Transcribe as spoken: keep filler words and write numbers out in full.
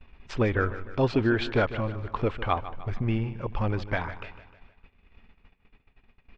Later, Elzevir stepped onto the cliff top with me upon his back.